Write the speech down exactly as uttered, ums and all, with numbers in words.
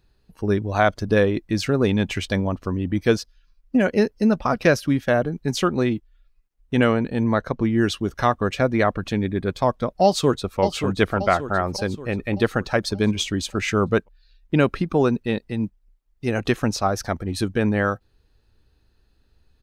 hopefully we'll have today is really an interesting one for me because, you know, in, in the podcast we've had, and, and certainly, you know, in, in my couple of years with Cockroach, had the opportunity to talk to all sorts of folks sorts, from different backgrounds of, and, and, and different types of industries for sure. But, you know, people in, in, in, you know, different size companies who've been there